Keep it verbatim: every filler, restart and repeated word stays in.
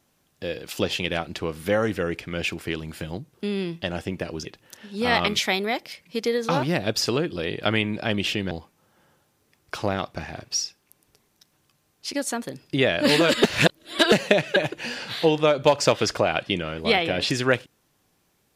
uh, fleshing it out into a very, very commercial feeling film. Mm. And I think that was it. Yeah, um, and Trainwreck he did as well. Oh, yeah, absolutely. I mean, Amy Schumer, clout perhaps. She got something. Yeah, although, although box office clout, you know, like yeah, yeah. Uh, she's a rec-